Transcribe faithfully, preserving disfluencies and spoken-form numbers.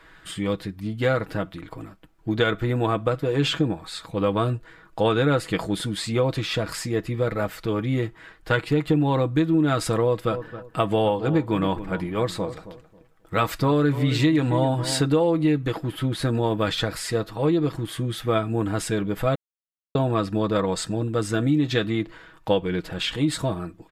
خصوصیات دیگر تبدیل کند. او در پی محبت و عشق ماست. خداوند قادر است که خصوصیات شخصیتی و رفتاری تک تک ما را بدون اثرات و عواقب گناه پدیدار سازد. رفتار ویژه ما، صدای به خصوص ما و شخصیت‌های به خصوص و منحصر به فرد از ما در آسمان و زمین جدید قابل تشخیص خواهند بود.